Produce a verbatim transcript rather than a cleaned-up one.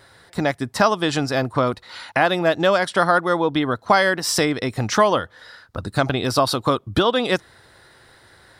connected televisions, end quote, adding that no extra hardware will be required, save a controller. But the company is also, quote, building its